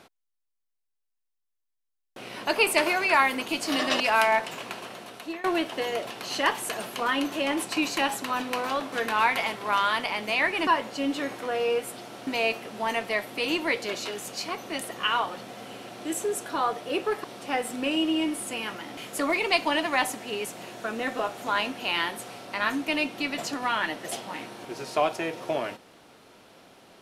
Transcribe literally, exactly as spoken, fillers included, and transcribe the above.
Okay, so here we are in the kitchen, and we are here with the chefs of Flying Pans, two chefs, one world, Bernard and Ron, and they are going to ginger glazed, make one of their favorite dishes. Check this out. This is called apricot Tasmanian salmon. So we're going to make one of the recipes from their book, Flying Pans, and I'm going to give it to Ron at this point. This is sauteed corn.